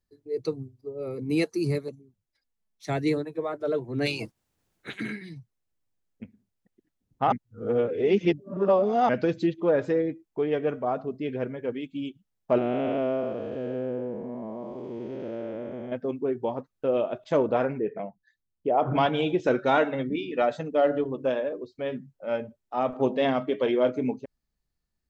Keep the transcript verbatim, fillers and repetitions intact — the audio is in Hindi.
ये तो अ, नियति है फिर, शादी होने के बाद अलग होना ही है। हाँ, अ, एक इतना होगा। मैं तो इस चीज को ऐसे, कोई अगर बात होती है घर में कभी कि फल, मैं तो उनको एक बहुत अच्छा उदाहरण देता हूँ कि आप मानिए कि सरकार ने भी राशन कार्ड जो होता है उसमें, अ, आप होते हैं, आपके परिवार के मुखिया